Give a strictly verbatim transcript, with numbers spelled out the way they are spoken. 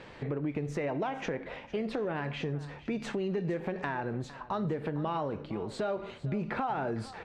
but we can say electric interactions between the different atoms on different molecules. So because